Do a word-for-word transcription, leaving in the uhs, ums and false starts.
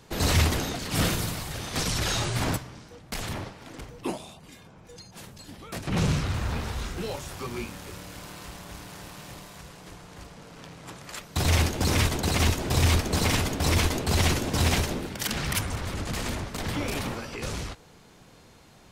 Lost the lead.